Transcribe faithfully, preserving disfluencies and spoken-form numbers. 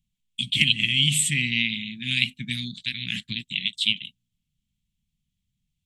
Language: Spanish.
y que le dice, no, este te va a gustar más porque tiene chile.